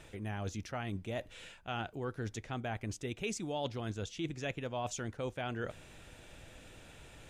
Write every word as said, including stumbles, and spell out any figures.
right now as you try and get uh, workers to come back and stay. Casey Wall joins us, Chief Executive Officer and co-founder